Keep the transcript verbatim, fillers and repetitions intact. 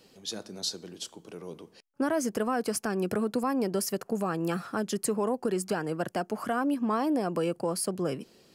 взяти на себе людську природу. Наразі тривають останні приготування до святкування, адже цього року різдвяний вертеп у храмі має неабияку особливість.